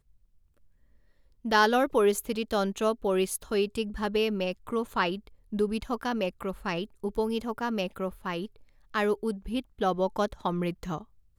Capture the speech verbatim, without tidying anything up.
ডালৰ পৰিস্থিতিতন্ত্ৰ পৰিস্থৈতিকভাৱে মেক্ৰোফাইট, ডুবি থকা মেক্ৰোফাইট, ওপঙি থকা মেক্ৰোফাইট আৰু উদ্ভিদ প্লৱকত সমৃদ্ধ।